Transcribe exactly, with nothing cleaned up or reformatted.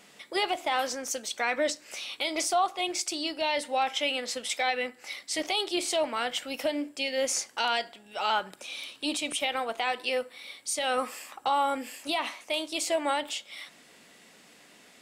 We have a thousand subscribers, and it's all thanks to you guys watching and subscribing. So thank you so much. We couldn't do this uh, um, YouTube channel without you. So um, yeah, thank you so much.